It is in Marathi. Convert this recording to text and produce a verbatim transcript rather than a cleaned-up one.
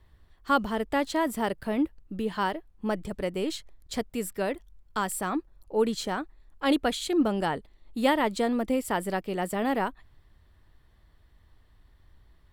हा भारताच्या झारखंड, बिहार, मध्य प्रदेश, छत्तीसगड, आसाम, ओडिशा आणि पश्चिम बंगाल या राज्यांमध्ये साजरा केला जाणारा